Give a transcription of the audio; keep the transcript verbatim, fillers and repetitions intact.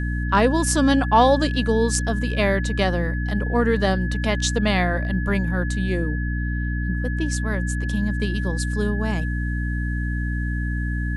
I will summon all the eagles of the air together, and order them to catch the mare and bring her to you." And with these words the king of the eagles flew away.